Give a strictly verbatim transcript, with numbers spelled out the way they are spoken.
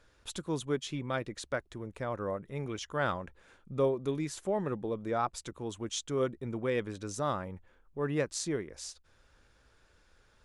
obstacles which he might expect to encounter on English ground, though the least formidable of the obstacles which stood in the way of his design were yet serious.